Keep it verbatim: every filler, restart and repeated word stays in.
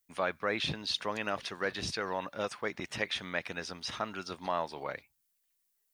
vibrations strong enough to register on earthquake detection mechanisms hundreds of miles away.